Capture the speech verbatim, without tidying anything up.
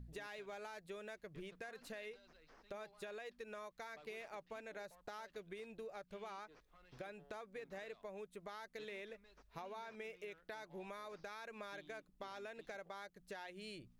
जाय वाला जोनक भीतर छै तऽ चलैत नौका के अपन रस्ताक बिंदु अथवा गंतव्य धरि पहुँचबाक लेल हवा में एकटा घुमावदार मार्गक पालन करबाक चाही।